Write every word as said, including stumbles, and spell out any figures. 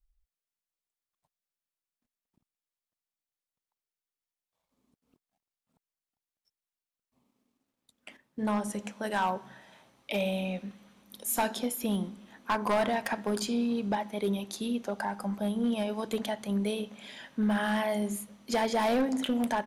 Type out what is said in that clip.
Nossa, que legal. É... Só que assim, agora acabou de baterem aqui, tocar a campainha, eu vou ter que atender, mas já já eu entro em contato